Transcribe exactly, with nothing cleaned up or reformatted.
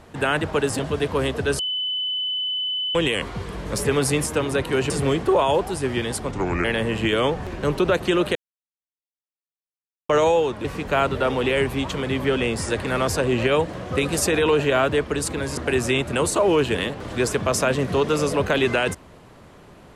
Por exemplo, decorrente das mulher. Nós temos índices, estamos aqui hoje muito altos de violência contra a mulher na região. Então, tudo aquilo que é prol do da mulher vítima de violências aqui na nossa região tem que ser elogiado, e é por isso que nós estamos presentes, não só hoje, né? Devia ter passagem em todas as localidades.